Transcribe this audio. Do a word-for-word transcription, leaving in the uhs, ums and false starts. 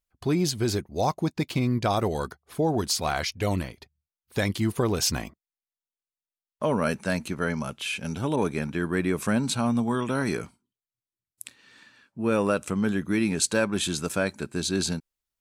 please visit walkwiththeking.org forward slash donate. Thank you for listening. All right, thank you very much. And hello again, dear radio friends. How in the world are you? Well, that familiar greeting establishes the fact that this isn't